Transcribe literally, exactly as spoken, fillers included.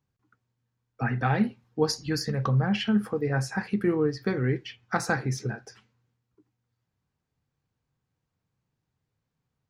Bye Bye was used in a commercial for the Asahi Brewery's beverage, Asahi Slat.